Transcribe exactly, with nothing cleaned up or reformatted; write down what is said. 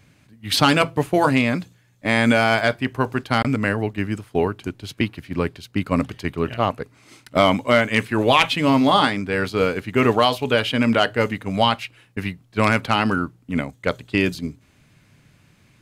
you sign up beforehand, and uh, at the appropriate time, the mayor will give you the floor to, to speak if you'd like to speak on a particular yeah. topic. Um, and if you're watching online, there's a if you go to roswell dash n m dot gov, you can watch if you don't have time or you know got the kids and